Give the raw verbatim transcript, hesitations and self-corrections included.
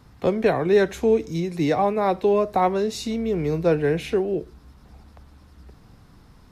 本表列出以里奥纳多·达文西命名的人事物。